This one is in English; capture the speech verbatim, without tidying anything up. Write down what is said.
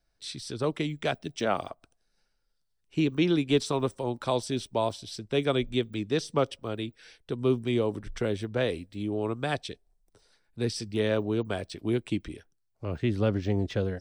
She says, okay, you got the job. He immediately gets on the phone, calls his boss, and said, they're going to give me this much money to move me over to Treasure Bay. Do you want to match it? And they said, yeah, we'll match it. We'll keep you. Well, he's leveraging each other.